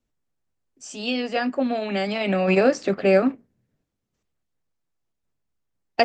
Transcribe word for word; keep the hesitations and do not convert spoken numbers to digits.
Sí, ellos llevan como un año de novios, yo creo.